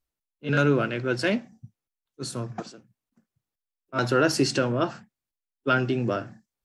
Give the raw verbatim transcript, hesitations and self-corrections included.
यिनीहरु भनेको चाहिँ उसमा पर्छन् पाँचवटा सिस्टम अफ प्लान्टिङ भयो